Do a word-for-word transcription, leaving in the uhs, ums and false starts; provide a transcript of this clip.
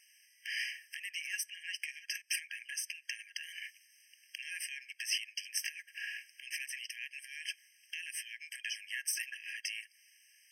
Wenn ihr die ersten noch nicht gehört habt, fangt am besten damit an. Neue Folgen gibt es jeden Dienstag. Und falls ihr nicht warten wollt, alle Folgen könnt ihr schon jetzt in der A R D